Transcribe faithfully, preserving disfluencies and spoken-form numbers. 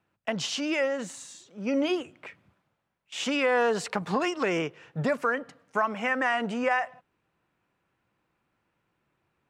And she is unique. She is completely different from him, and yet